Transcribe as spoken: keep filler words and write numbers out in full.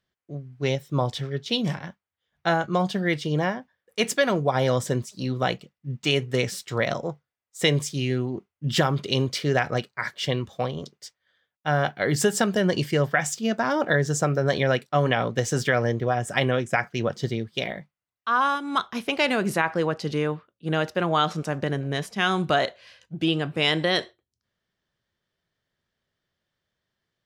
with Malta Regina. Uh, Malta Regina, it's been a while since you, like, did this drill, since you jumped into that, like, action point. Uh, or is this something that you feel rusty about? Or is this something that you're like, oh, no, this is drill into us. I know exactly what to do here. Um, I think I know exactly what to do. You know, it's been a while since I've been in this town, but being a bandit,